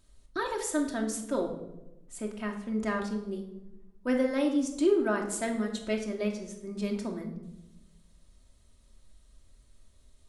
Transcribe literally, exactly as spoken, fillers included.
"I have sometimes thought," said Catherine doubtingly, "whether ladies do write so much better letters than gentlemen."